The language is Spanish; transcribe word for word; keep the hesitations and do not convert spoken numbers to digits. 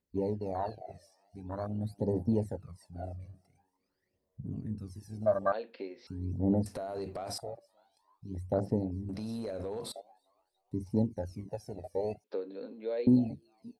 y hay de altas, demoran unos tres días aproximadamente, ¿no? Entonces es normal que si uno está de paso y estás en un día, dos, te sientas, sientas el efecto. Yo, yo ahí